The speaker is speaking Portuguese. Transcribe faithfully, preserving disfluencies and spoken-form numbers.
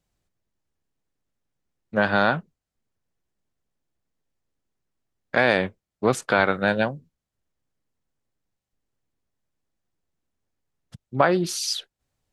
Aham. É, duas caras, né, não? Mas